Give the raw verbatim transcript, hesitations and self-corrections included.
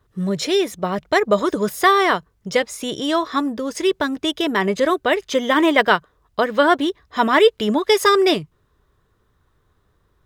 मुझे इस बात पर बहुत गुस्सा आया जब सी.ई.ओ. हम दूसरी पंक्ति के मैनेजरों पर चिल्लाने लगा और वह भी हमारी टीमों के सामने।